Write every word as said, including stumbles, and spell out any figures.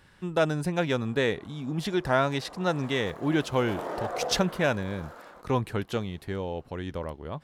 한다는 생각이었는데 이 음식을 다양하게 시킨다는 게 오히려 절 더 귀찮게 하는 그런 결정이 되어 버리더라고요.